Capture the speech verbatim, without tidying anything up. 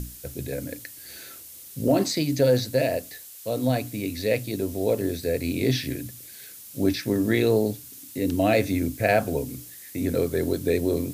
epidemic. Once he does that, unlike the executive orders that he issued, which were real, in my view, pablum, you know, they were, they were